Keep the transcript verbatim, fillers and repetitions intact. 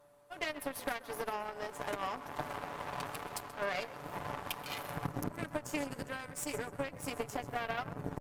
No dents or scratches at all on this at all. Alright. I'm going to put you into the driver's seat real quick, see if they check that out.